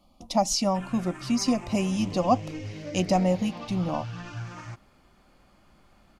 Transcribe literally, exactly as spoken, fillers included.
L'exploitation couvre plusieurs pays d'Europe et d'Amérique du Nord.